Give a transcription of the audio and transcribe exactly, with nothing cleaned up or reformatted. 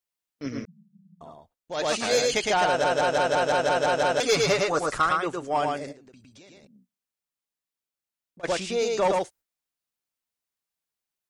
Mm-hmm. Oh. Well, well, she did kick out of that. that, that, that, that, that, that, that. She hit was kind of one at the beginning. But she did go